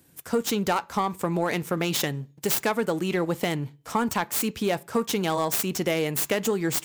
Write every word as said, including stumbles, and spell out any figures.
coaching dot com for more information. Discover the leader within. Contact C P F Coaching L L C today and schedule your